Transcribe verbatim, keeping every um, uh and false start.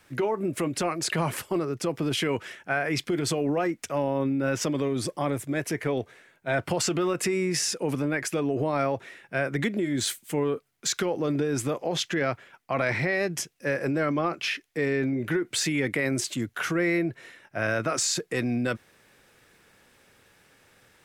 Gordon from Tartan Scarf on at the top of the show. Uh, he's put us all right on uh, some of those arithmetical uh, possibilities over the next little while. Uh, the good news for Scotland is that Austria are ahead uh, in their match in Group C against Ukraine. Uh, that's in... Uh,